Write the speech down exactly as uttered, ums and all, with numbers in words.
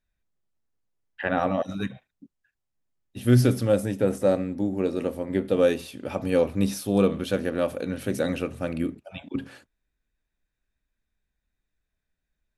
Keine Ahnung. Also ich wüsste zumindest nicht, dass es da ein Buch oder so davon gibt, aber ich habe mich auch nicht so damit beschäftigt. Ich habe mir auf Netflix angeschaut und fand ihn gut. Fand ihn gut.